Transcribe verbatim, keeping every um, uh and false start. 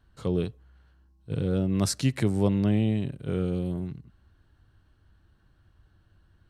приїхали, е, наскільки вони е,